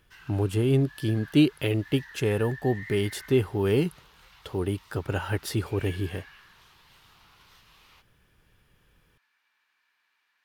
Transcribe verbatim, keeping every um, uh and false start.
मुझे इन कीमती एंटीक चेयरों को बेचते हुए थोड़ी घबराहट सी हो रही है।